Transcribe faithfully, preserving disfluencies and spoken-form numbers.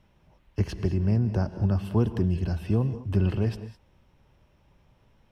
experimenta una fuerte migración del resto